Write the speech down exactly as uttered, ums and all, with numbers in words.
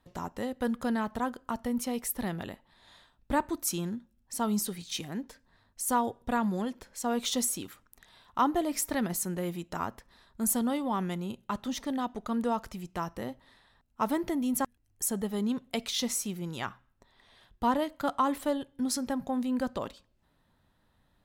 pentru că ne atrag atenția extremele. Prea puțin sau insuficient sau prea mult sau excesiv. Ambele extreme sunt de evitat, însă noi oamenii, atunci când ne apucăm de o activitate, avem tendința să devenim excesivi în ea. Pare că altfel nu suntem convingători.